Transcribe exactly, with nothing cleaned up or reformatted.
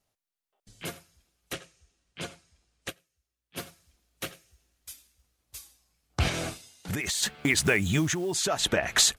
This is The Usual Suspects,